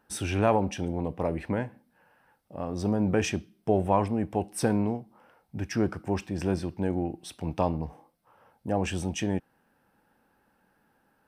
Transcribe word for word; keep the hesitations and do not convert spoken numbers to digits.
Съжалявам, че не го направихме. За мен беше по-важно и по-ценно да чуя какво ще излезе от него спонтанно. Нямаше значение.